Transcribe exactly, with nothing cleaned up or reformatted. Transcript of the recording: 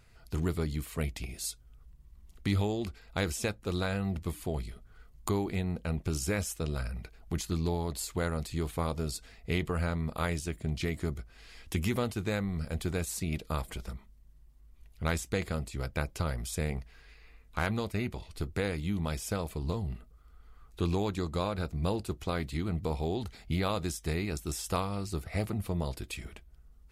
the river Euphrates. Behold, I have set the land before you. Go in and possess the land, which the Lord sware unto your fathers, Abraham, Isaac, and Jacob, to give unto them and to their seed after them. And I spake unto you at that time, saying, I am not able to bear you myself alone. The Lord your God hath multiplied you, and behold, ye are this day as the stars of heaven for multitude.